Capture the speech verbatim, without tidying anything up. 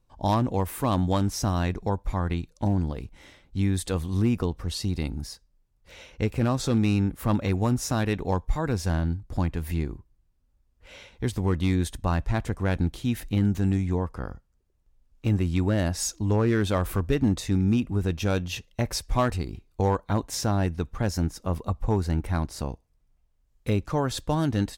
on or from one side or party only, used of legal proceedings. It can also mean from a one-sided or partisan point of view. Here's the word used by Patrick Radden Keefe in The New Yorker. In the U S, lawyers are forbidden to meet with a judge ex parte or outside the presence of opposing counsel. A correspondent